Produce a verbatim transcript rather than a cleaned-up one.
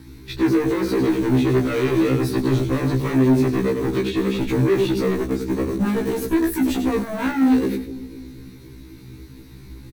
Sztuzowa mi się wydaje, że jest to też bardzo fajna inicjatywa w kontekście właśnie ciągłości całego festiwalu. Na retrospekcji przypomniałam